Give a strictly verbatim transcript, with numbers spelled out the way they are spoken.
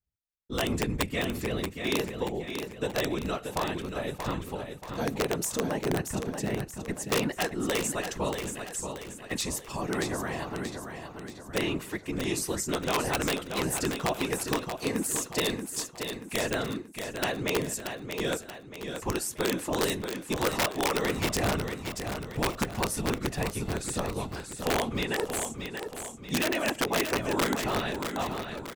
Langdon began feeling fearful that they would not find what they had come for. Don't get him still making that cup of tea. It's been at least like twelve minutes, and she's pottering around, being freaking useless, not knowing how to make instant coffee. It's called instant. Get him. That means you put a spoonful in, you put hot water in, you're down. What could possibly be taking her so long? Four minutes? You don't even have to wait for brew time.